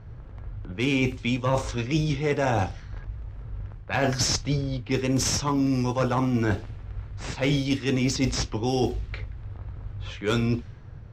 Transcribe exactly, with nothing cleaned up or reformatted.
vet vi hva frihet er. Der stiger en sang over landet, feirende i sitt språk, skjønt